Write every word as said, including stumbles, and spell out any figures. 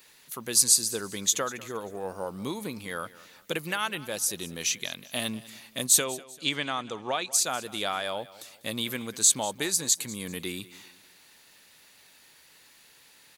for businesses that are being started here or are moving here, but have not invested in Michigan. And, and so even on the right side of the aisle, and even with the small business community,